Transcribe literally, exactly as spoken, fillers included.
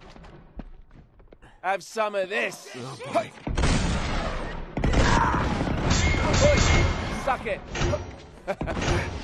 Have some of this. Oh, boy. Suck it.